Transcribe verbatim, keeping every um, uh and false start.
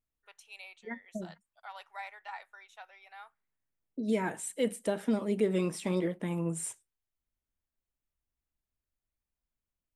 of teenagers yeah. that are like ride or die for each other, you know? Yes, it's definitely giving Stranger Things.